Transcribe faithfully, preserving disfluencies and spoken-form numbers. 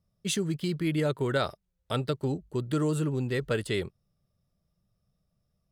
ఇషు Wikipedia కూడా అంతకు కొద్ది రోజుల ముందే పరిచయం.